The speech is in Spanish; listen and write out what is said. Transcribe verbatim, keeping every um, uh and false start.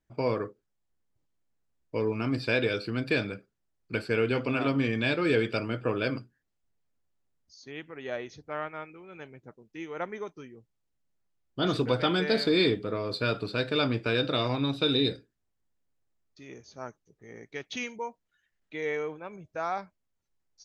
por, por una miseria, ¿sí me entiendes? Prefiero yo ponerlo en Ajá. mi dinero y evitarme problemas. Sí, pero ya ahí se está ganando una enemistad contigo. ¿Era amigo tuyo? ¿O Bueno, supuestamente simplemente... sí, pero o sea, tú sabes que la amistad y el trabajo no se liga. Sí, exacto. Que, que chimbo que una amistad